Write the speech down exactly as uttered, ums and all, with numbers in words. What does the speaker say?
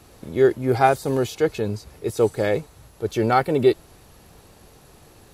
you're, you have some restrictions, it's okay, but you're not going to get